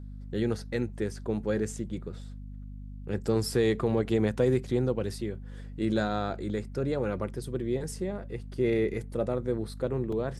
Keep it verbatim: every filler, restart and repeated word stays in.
y hay unos entes con poderes psíquicos. Entonces, como que me estáis describiendo parecido. Y la, y la historia, bueno, aparte de supervivencia, es que es tratar de buscar un lugar